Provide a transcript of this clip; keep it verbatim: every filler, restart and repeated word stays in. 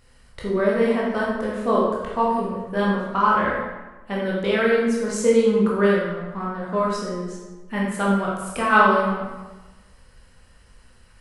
to where they had left their folk talking with them of Otter, and the Barians were sitting grim upon their horses, and somewhat scowling.